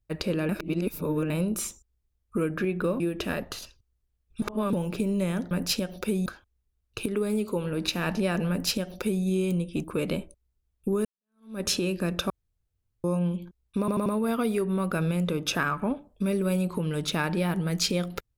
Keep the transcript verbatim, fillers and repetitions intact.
Taylor Filippo-Valens, Rodrigo Utat. Mopong ki nek ma cik pe ki lweny kom lucat yat ma cik pe ye ni ki kwede. Welo ma tye ka tong ma weko yub Mogamento Chako me lweny kom lucat yat ma cik